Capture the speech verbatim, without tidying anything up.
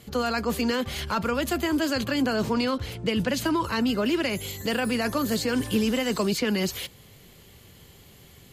Toda la cocina, aprovéchate antes del treinta de junio del préstamo Amigo, libre de rápida concesión y libre de comisiones.